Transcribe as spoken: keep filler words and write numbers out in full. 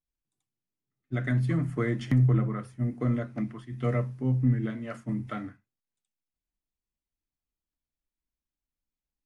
La canción fue hecha en colaboración con la compositora pop Melania Fontana.